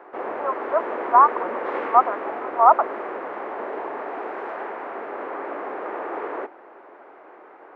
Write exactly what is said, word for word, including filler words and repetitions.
feels just exactly as his mother did with Robert.